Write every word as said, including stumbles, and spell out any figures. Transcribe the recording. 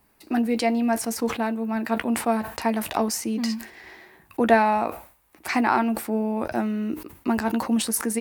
Man wird ja niemals was hochladen, wo man gerade unvorteilhaft aussieht. Mhm. Oder, keine Ahnung, wo ähm, man gerade ein komisches Gesicht